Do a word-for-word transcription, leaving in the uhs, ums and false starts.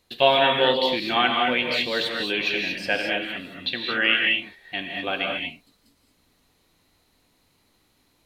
is vulnerable to non-point source pollution and sediment from timbering and flooding.